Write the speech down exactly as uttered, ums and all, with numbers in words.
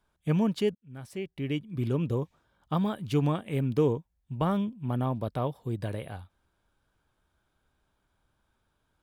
ᱮᱢᱚᱱᱪᱮᱫ ᱱᱟᱥᱮ ᱴᱤᱲᱤᱡ ᱵᱤᱞᱚᱢ ᱫᱚ ᱟᱢᱟᱜ ᱡᱚᱢᱟ ᱮᱢ ᱫᱚ ᱵᱟᱝ ᱢᱟᱱᱟᱣ ᱵᱟᱛᱟᱣ ᱦᱳᱭ ᱫᱟᱲᱮᱭᱟᱜᱼᱟ ᱾